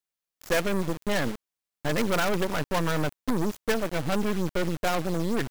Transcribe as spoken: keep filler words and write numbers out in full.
seven to ten. I think when I was at my former M S P, we spent like one hundred thirty thousand dollars a year